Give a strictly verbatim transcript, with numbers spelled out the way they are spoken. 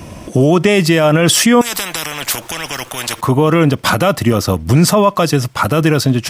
오 대 제안을 수용해야 된다라는 조건을 걸었고 이제 그거를 이제 받아들여서 문서화까지 해서 받아들여서 이제